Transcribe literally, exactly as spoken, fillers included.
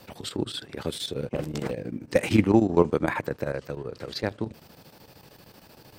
الخصوص يخص يعني تأهيله وربما حتى توسيعته.